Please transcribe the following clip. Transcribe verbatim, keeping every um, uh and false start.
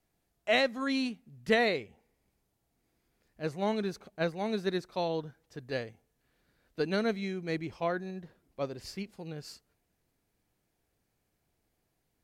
every day, as long as it is, as long as it is called today, that none of you may be hardened by the deceitfulness